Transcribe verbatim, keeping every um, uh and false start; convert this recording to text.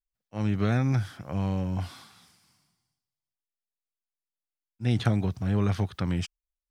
amiben a négy hangot már jól lefogtam, és